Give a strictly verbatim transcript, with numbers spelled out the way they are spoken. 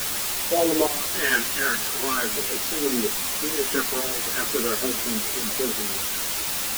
Waldemar and Eric's wives assumed leadership roles after their husbands' imprisonment.